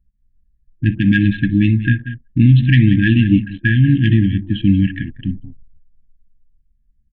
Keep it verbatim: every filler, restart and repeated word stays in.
Nel tabella seguente mostra i modelli di Xeon arrivati sul mercato.